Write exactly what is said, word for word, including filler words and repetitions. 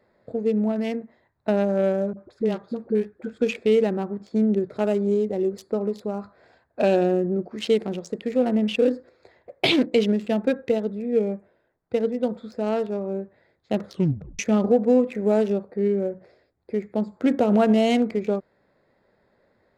Trouver moi-même, heu, parce que j'ai l'impression que tout ce que je fais, là, ma routine de travailler, d'aller au sport le soir, heu, de me coucher, enfin, genre, c'est toujours la même chose et je me suis un peu perdue, heu, perdue dans tout ça. Genre, heu, j'ai l'impression que je suis un robot, tu vois? Genre que, heu, que je pense plus par moi-même, que genre